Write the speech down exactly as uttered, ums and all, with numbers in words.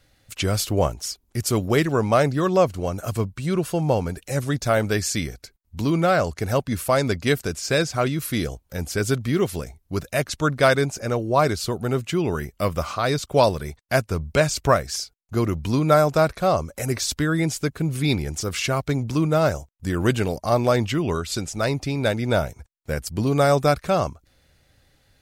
Just once. It's a way to remind your loved one of a beautiful moment every time they see it. Blue Nile can help you find the gift that says how you feel and says it beautifully, with expert guidance and a wide assortment of jewelry of the highest quality at the best price. Go to Blue Nile dot com and experience the convenience of shopping Blue Nile, the original online jeweler since nineteen ninety-nine. That's Blue Nile dot com.